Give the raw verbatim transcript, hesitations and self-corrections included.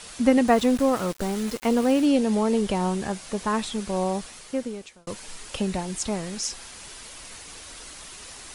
Then a bedroom door opened, and a lady in a morning gown of the fashionable heliotrope came downstairs.